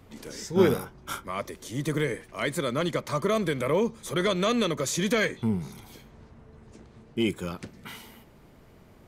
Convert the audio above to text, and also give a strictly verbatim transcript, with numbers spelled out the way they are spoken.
すごいな。待て、聞いてくれ。あいつら何か企んでんだろ。それが何なのか知りたい。うん、いいか、